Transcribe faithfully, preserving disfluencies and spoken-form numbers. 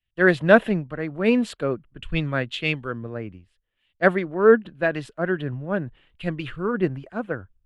There is nothing but a wainscot between my chamber and milady's. Every word that is uttered in one can be heard in the other.